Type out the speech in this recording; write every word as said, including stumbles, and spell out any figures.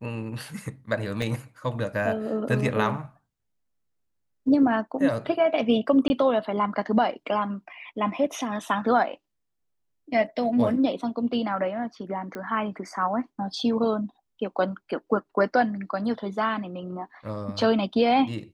ừm, bạn hiểu mình không được ờ, ờ, ờ, thân ờ, thiện ờ. lắm. Nhưng mà Thế cũng ở thích đấy, tại vì công ty tôi là phải làm cả thứ bảy, làm làm hết sáng, sáng thứ bảy. Nên là tôi cũng ôi, muốn nhảy sang công ty nào đấy mà chỉ làm thứ hai đến thứ sáu ấy, nó chill hơn, kiểu còn kiểu cuối cuối tuần mình có nhiều thời gian để mình ờ, ờ, chơi này kia ấy. đi